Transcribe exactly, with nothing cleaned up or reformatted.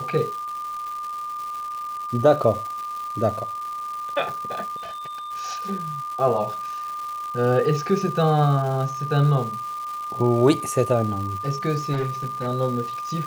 Ok. D'accord, d'accord. Alors, euh, est-ce que c'est un, c'est un homme? Oui, c'est un homme. Est-ce que c'est c'est un homme fictif